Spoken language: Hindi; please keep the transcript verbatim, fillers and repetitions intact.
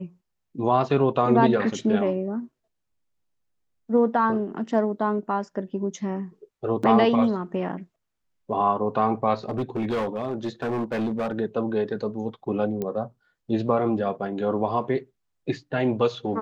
वहां से के रोहतांग भी बाद जा कुछ सकते नहीं हैं हम। रहेगा। रोहतांग, अच्छा रोहतांग पास करके कुछ है। मैं रोहतांग गई नहीं पास। वहां पे यार। वहाँ रोहतांग पास अभी खुल गया होगा, जिस टाइम हम पहली बार गए तब गए थे, तब वो खुला नहीं हुआ था। इस बार हम जा पाएंगे, और वहां पे इस टाइम बस हाँ, होगी